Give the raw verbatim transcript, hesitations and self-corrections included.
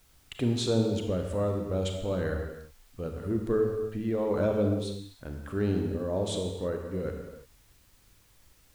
Dickinson is by far the best player, but Hooper, P O Evans, and Green are also quite good.